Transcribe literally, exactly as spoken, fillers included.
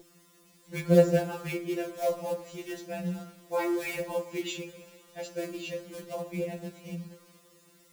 Because there are many number of serious matter, one way of fishing expedition would not be anything.